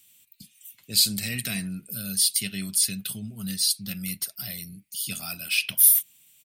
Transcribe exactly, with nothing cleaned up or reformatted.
Es enthält ein äh, Stereozentrum und ist damit ein chiraler Stoff.